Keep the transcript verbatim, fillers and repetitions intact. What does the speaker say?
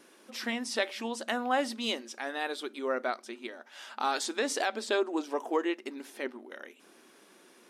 transsexuals and lesbians, and that is what you are about to hear. Uh, so this episode was recorded in February.